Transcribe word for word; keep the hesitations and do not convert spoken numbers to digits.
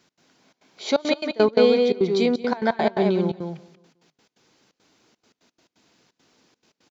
Show me the way to Gymkhana Avenue.